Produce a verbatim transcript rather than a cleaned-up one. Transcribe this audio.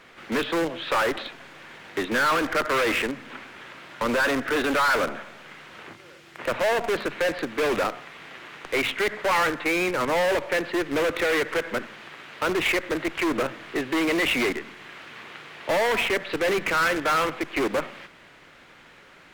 missile sites is now in preparation on that imprisoned island. To halt this offensive buildup, a strict quarantine on all offensive military equipment under shipment to Cuba is being initiated. All ships of any kind bound for Cuba